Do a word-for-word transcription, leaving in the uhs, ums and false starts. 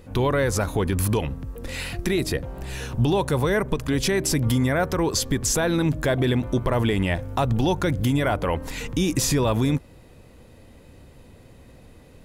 которая заходит в дом. Третье. Блок АВР подключается к генератору специальным кабелем управления от блока к генератору и силовым